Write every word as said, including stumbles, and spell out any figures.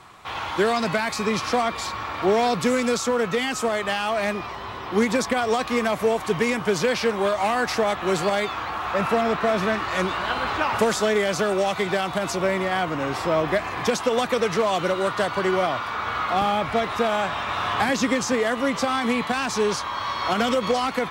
They're on the backs of these trucks. We're all doing this sort of dance right now, and we just got lucky enough, Wolf, to be in position where our truck was right in front of the president and First Lady as they're walking down Pennsylvania Avenue. So just the luck of the draw, but it worked out pretty well. Uh, but uh, as you can see, every time he passes, another block of